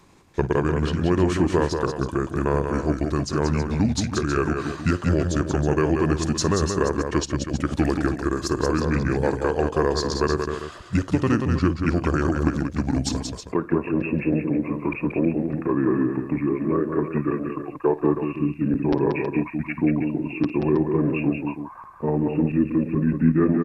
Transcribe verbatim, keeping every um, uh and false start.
Tam právě naměří moje další otázka, konkrétně na jeho potenciální budoucí kariéru. Jak moc je pro mladého tenisty cenné strávit často u těchto legend, které jste právě zmínil, Arka, Alcaraz, Zverev. Jak to tedy může jeho kariéru ovlivnit do budoucna? Tak já si myslím, že to může strašně pomoct do kariéry, protože ne každý den se potkáte s těmito hráči, to špičkou světového tenisu. A myslím si, že ten celý týden